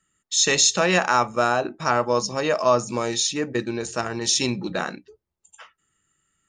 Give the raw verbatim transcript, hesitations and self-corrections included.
شش تای اول پروازهای آزمایشی بدون سرنشین بودند.